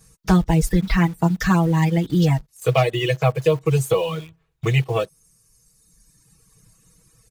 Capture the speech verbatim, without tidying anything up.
ต่อไปเชิญทานฟังข่าวรายละเอียดสบายดีแล้วครับพระเจ้าพุทธสนมื้อนี้พอ